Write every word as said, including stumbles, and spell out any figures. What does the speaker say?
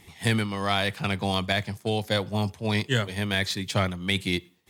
him and Mariah kind of going back and forth at one point. Yeah. With him actually trying to make it